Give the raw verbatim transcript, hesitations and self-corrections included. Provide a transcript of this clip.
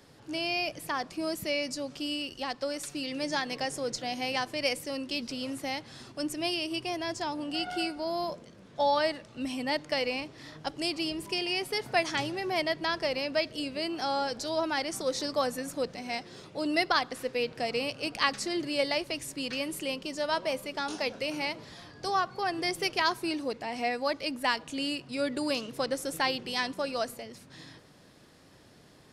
अपने साथियों से जो कि या तो इस फील्ड में जाने का सोच रहे हैं या फिर ऐसे उनके ड्रीम्स हैं, उनसे मैं यही कहना चाहूँगी कि वो और मेहनत करें अपने ड्रीम्स के लिए। सिर्फ पढ़ाई में मेहनत ना करें बट इवन जो हमारे सोशल कॉजेज़ होते हैं उनमें पार्टिसिपेट करें। एक एक्चुअल रियल लाइफ एक्सपीरियंस लें कि जब आप ऐसे काम करते हैं तो आपको अंदर से क्या फ़ील होता है, what exactly you are doing for the society and for yourself.